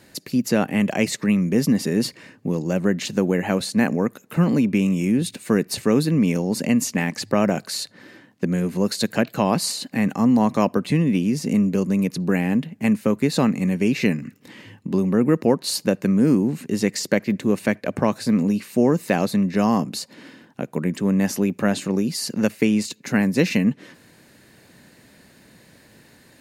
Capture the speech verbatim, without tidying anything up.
pizza and ice cream businesses will leverage the warehouse network currently being used for its frozen meals and snacks products. The move looks to cut costs and unlock opportunities in building its brand and focus on innovation. Bloomberg reports that the move is expected to affect approximately four thousand jobs. According to a Nestlé press release, the phased transition